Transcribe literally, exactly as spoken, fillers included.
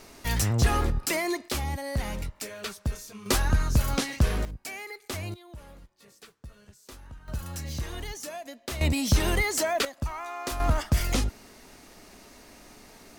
Jump in the Cadillac, girl, let's put some miles on it. Anything you want, just to put a smile on it. You deserve it, baby, you deserve it all.